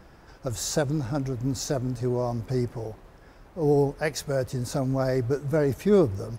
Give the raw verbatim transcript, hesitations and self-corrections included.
of seven hundred and seventy-one people, all expert in some way, but very few of them